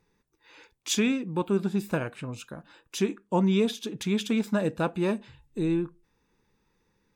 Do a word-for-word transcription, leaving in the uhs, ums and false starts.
Czy, bo to jest dosyć stara książka, czy on jeszcze, czy jeszcze jest na etapie y,